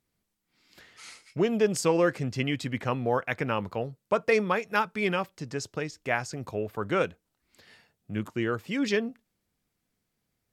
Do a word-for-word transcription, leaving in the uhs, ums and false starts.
Wind and solar continue to become more economical, but they might not be enough to displace gas and coal for good. Nuclear fusion